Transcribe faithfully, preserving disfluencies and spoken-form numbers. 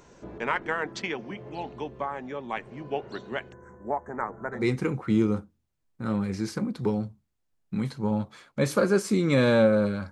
And I guarantee a week won't go by in your life you won't regret walking out. Bem tranquila. Não, mas isso é muito bom. Muito bom. Mas faz assim, é...